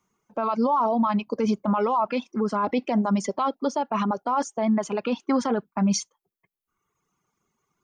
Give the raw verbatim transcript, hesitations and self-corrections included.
peavad loaomanikud esitama loa kehtivusaja pikendamise taotluse vähemalt aasta enne selle kehtivuse lõppemist.